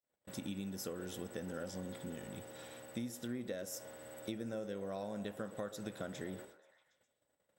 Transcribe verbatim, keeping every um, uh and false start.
to eating disorders within the wrestling community. These three deaths, even though they were all in different parts of the country,